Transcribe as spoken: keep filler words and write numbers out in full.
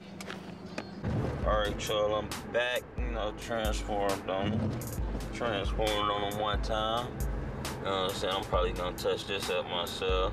Alright, y'all, I'm back. You know, transformed on them. Transformed on them one time. You know what I'm saying? I'm probably gonna touch this up myself.